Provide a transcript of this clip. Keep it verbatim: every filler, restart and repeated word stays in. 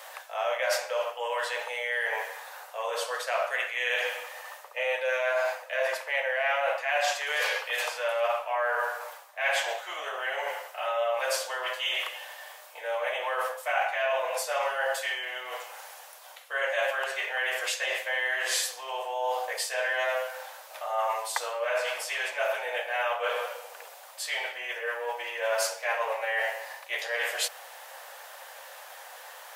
Uh, we got some double blowers in here, and oh, this works out pretty good. And uh, as he's panning around, attached to it is uh, our actual cooler room. Um, this is where we keep, you know, anywhere from fat cattle in the summer to bred heifers getting ready for state fairs, Louisville, et cetera. Um, so as you can see, there's nothing in it now, but soon to be, there will be uh, some cattle in there getting ready for